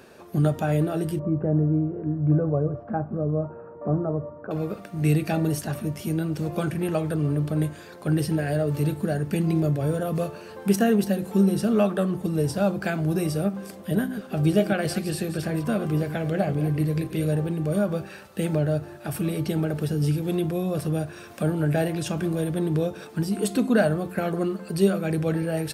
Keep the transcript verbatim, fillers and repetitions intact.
हुन पाएन, अलिकति त्यहाँनिर ढिलो भयो स्टाफहरू। अब भनौँ न अब अब धेरै काम गर्ने स्टाफहरू थिएनन्, अथवा कन्टिन्यू लकडाउन हुनुपर्ने कन्डिसन आएर अब धेरै कुराहरू पेन्डिङमा भयो र अब बिस्तारै बिस्तारै खुल्दैछ, लकडाउन खुल्दैछ, अब काम हुँदैछ होइन। अब भिजा कार्ड आइसकिसके पछाडि त अब भिजा कार्डबाट हामीले डिरेक्टली पे गरे पनि भयो, अब त्यहीँबाट आफूले एटिएमबाट पैसा झिके पनि भयो, अथवा भनौँ न डाइरेक्टली सपिङ गरे पनि भयो। भनेपछि यस्तो कुराहरूमा क्राउड वन अझै अगाडि बढिरहेको छ।